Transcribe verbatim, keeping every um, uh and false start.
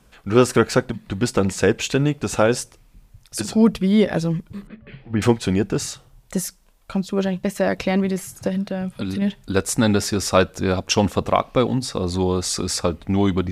Und du hast gerade gesagt, du, du bist dann selbstständig, das heißt... So gut wie, also... Wie funktioniert das? Das kannst du wahrscheinlich besser erklären, wie das dahinter funktioniert. Letzten Endes, ihr seid, ihr habt schon einen Vertrag bei uns, also es ist halt nur über die